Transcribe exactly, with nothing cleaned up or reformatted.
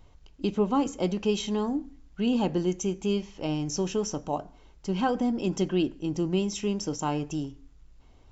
IT provides educational, rehabilitative and social support to help them integrate into mainstream society.